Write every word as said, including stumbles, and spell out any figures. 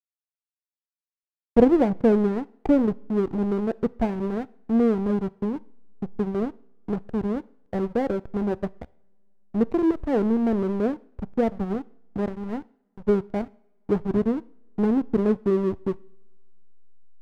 Bũrũri wa Kenya kwĩ mĩciĩ mĩnene ĩtano nĩyo Nairobi, Kisumu, Nakuru, Eldoret na Mombasa. Nĩ kũrĩ mataũni manene ta Kiambu, Murang'a, Thika, Nyahururu na mĩciĩ mĩingĩ nyingĩ.